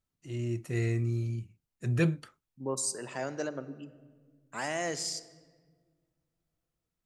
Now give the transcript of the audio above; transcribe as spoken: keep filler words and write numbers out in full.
ايه تاني؟ الدب. بص الحيوان ده لما بيجي. عاش.